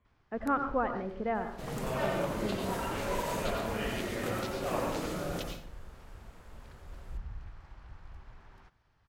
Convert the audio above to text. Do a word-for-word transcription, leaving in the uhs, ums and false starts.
I can't quite make it out.